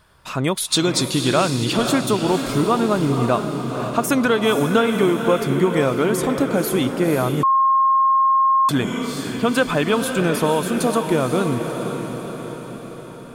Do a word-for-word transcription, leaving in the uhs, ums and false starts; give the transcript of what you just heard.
방역수칙을 지키기란 현실적으로 불가능한 일입니다. 학생들에게 온라인 교육과 등교 계약을 선택할 수 있게 해야 합니다. 현재 발병 수준에서 순차적 계약은